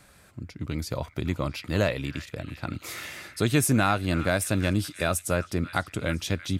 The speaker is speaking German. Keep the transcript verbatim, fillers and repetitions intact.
und übrigens ja auch billiger und schneller erledigt werden kann. Solche Szenarien geistern ja nicht erst seit dem aktuellen Chat G